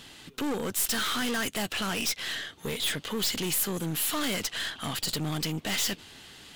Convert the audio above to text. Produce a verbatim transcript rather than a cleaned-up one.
boards to highlight their plight, which reportedly saw them fired after demanding better